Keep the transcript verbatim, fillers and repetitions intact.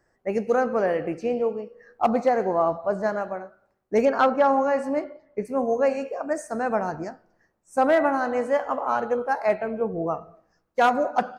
लेकिन तुरंत polarity change हो गई, अब बेचारे को वापस जाना पड़ा। लेकिन अब क्या होगा इसमें इसमें होगा ये कि आपने समय बढ़ा दिया, समय बढ़ाने से अब आर्गन का एटम जो होगा क्या वो